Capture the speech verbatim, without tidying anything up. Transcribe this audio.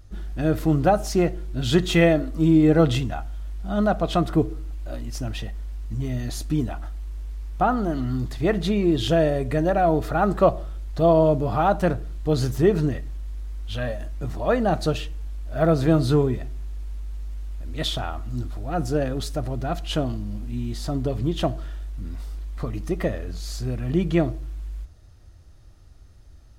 Fundację Życie i Rodzina. A na początku nic nam się nie spina. Pan twierdzi, że generał Franco to bohater pozytywny, że wojna coś rozwiązuje. Miesza władzę ustawodawczą i sądowniczą, politykę z religią.